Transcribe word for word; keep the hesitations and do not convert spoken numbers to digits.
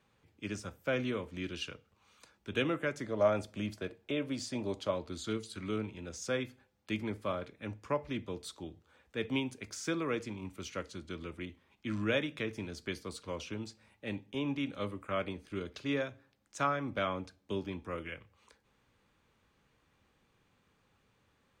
It is a failure of leadership. The Democratic Alliance believes that every single child deserves to learn in a safe, dignified, and properly built school. That means accelerating infrastructure delivery, eradicating asbestos classrooms, and ending overcrowding through a clear, time-bound building program.